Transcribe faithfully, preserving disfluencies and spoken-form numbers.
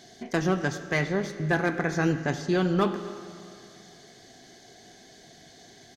Aquestes o despeses de representació no